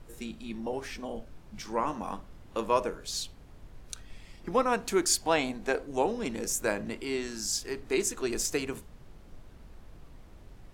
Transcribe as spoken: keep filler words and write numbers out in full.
the emotional drama of others. He went on to explain that loneliness then is basically a state of